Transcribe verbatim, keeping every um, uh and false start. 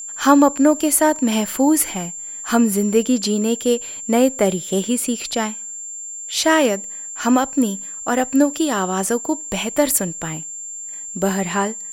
हम अपनों के साथ महफूज हैं, हम जिंदगी जीने के नए तरीके ही सीख जाएं। शायद हम अपनी और अपनों की आवाज़ों को बेहतर सुन पाएं। बहरहाल